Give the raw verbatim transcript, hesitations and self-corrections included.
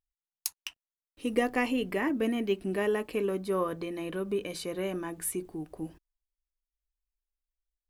Higa ka higa, Benedict Ngala kelo joode Nairobi e sherehe mag sikuku.